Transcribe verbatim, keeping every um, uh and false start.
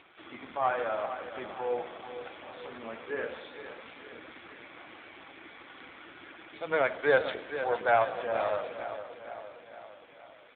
You can buy a, a big bowl, something like this. Something like this for about uh,